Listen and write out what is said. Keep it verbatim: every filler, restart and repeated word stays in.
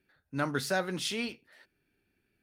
Number seven sheet.